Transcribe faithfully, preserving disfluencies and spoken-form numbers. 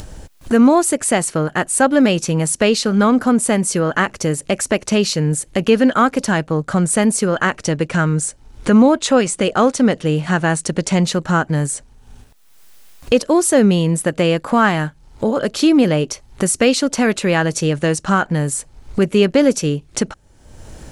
The more successful at sublimating a spatial non-consensual actor's expectations a given archetypal consensual actor becomes, the more choice they ultimately have as to potential partners. It also means that they acquire, or accumulate, the spatial territoriality of those partners, with the ability to